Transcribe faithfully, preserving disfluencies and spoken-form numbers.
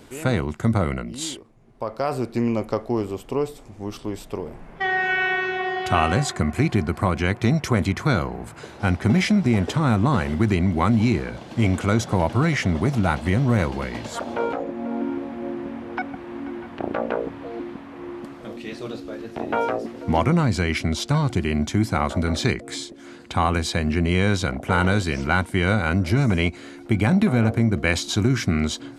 failed components. Thales completed the project in twenty twelve and commissioned the entire line within one year, in close cooperation with Latvian Railways. Modernization started in two thousand six. Thales engineers and planners in Latvia and Germany began developing the best solutions